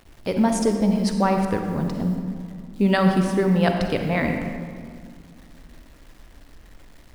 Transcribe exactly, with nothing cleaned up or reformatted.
It must have been his wife that ruined him. You know he threw me up to get married.